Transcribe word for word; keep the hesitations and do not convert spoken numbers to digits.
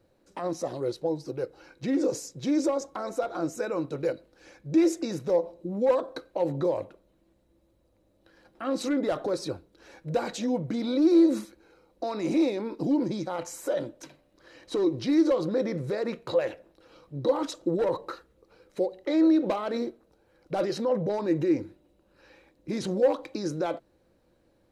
answer and response to them. Jesus, Jesus answered and said unto them, this is the work of God. Answering their question, that you believe on him whom he had sent. So Jesus made it very clear. God's work for anybody that is not born again, his work is that